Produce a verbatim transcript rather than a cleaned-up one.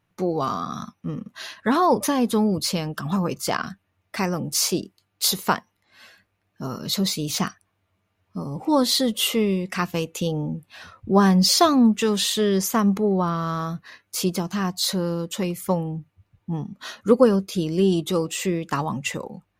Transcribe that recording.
不啊，嗯，然后在中午前赶快回家，开冷气，吃饭，呃，休息一下，呃，或是去咖啡厅。晚上就是散步啊，骑脚踏车，吹风。嗯，如果有体力就去打网球，